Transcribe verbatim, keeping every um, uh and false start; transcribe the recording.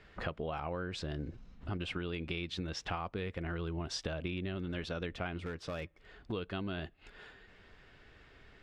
a couple hours and I'm just really engaged in this topic and I really want to study, you know, and then there's other times where it's like, look, I'm a,